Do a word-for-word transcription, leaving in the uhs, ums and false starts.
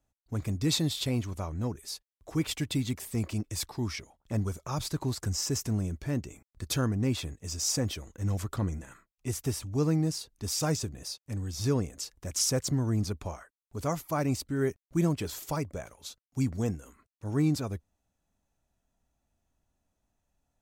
When conditions change without notice, quick strategic thinking is crucial, and with obstacles consistently impending, determination is essential in overcoming them. It's this willingness, decisiveness, and resilience that sets Marines apart. With our fighting spirit, we don't just fight battles, we win them. Marines are the